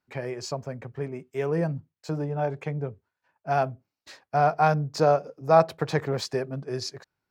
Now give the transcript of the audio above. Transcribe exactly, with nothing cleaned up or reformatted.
okay, is something completely alien to the United Kingdom. Um, uh, and uh, that particular statement is